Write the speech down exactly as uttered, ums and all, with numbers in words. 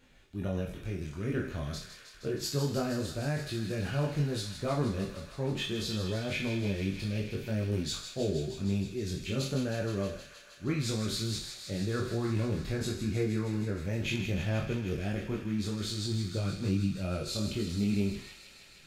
We don't have to pay the greater cost, but it still dials back to then how can this government approach this in a rational way to make the families whole? I mean, is it just a matter of resources and therefore, you know, intensive behavioral intervention can happen with adequate resources and you've got maybe uh, some kids needing